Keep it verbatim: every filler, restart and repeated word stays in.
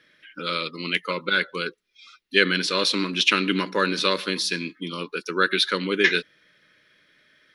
uh, the one they called back. But yeah, man, it's awesome. I'm just trying to do my part in this offense, and you know, if the records come with it.